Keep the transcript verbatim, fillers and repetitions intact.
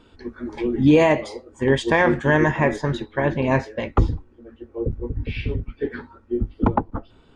Yet, their style of drama had some surprising aspects.